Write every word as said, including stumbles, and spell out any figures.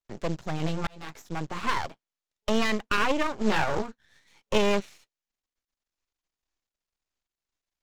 been planning my next month ahead. And I don't know if